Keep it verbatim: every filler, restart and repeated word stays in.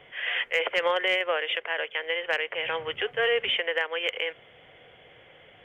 احتمال بارش پراکنده نیز برای تهران وجود داره. پیش‌نه‌دمای